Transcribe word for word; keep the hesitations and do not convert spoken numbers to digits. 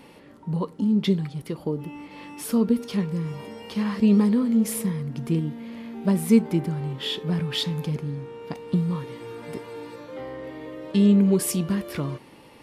با این جنایت خود ثابت کردند که اهریمنانی سنگ دل و ضد دانش و روشنگری و ایمانند. این مصیبت را